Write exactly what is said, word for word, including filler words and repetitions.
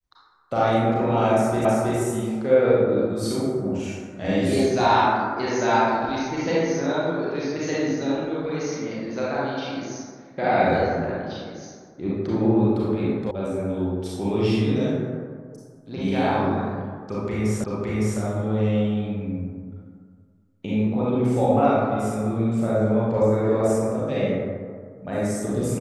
Tá indo para uma área espe- específica do, do seu curso. É isso. Exato, exato. Eu estou especializando, eu estou especializando o meu conhecimento. Exatamente isso. É Cara, exatamente isso. eu tô, tô, pe- tô fazendo psicologia, né? E Legal, eu mano. tô pensando, tô pensando em, em, quando me formar, tô pensando em fazer uma pós-graduação também. Mas tô pensando